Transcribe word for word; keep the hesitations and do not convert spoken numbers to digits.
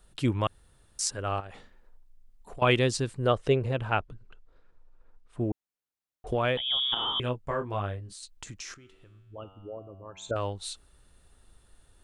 "You might," said I, quite as if nothing had happened, for we quietly made up our minds to treat him like one of ourselves.